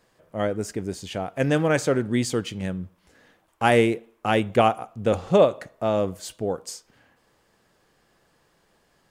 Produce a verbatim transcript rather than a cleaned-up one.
all right, let's give this a shot. And then when I started researching him, I I got the hook of sports.